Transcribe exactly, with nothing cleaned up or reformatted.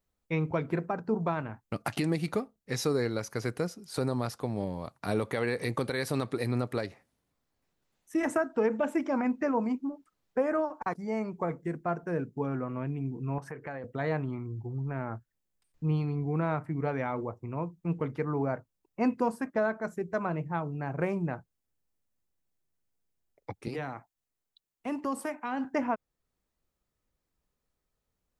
en cualquier parte urbana. No, aquí en México, eso de las casetas suena más como a lo que habría- encontrarías en una, pla- en una playa. Sí, exacto, es básicamente lo mismo, pero aquí en cualquier parte del pueblo, no en ningún, no cerca de playa ni en ninguna, ni ninguna figura de agua, sino en cualquier lugar. Entonces cada caseta maneja una reina, Ok. ya. Entonces antes